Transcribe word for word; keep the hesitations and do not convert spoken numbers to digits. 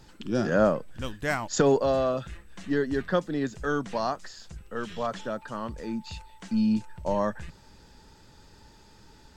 Yeah. yeah. No doubt. So uh, your your company is Herbbox, herb box dot com, H E R